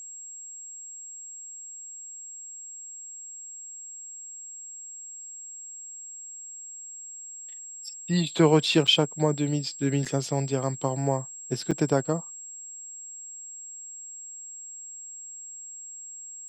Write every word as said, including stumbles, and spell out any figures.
Si je te retire chaque mois deux mille, deux mille cinq cents dirhams par mois, est-ce que tu es d'accord?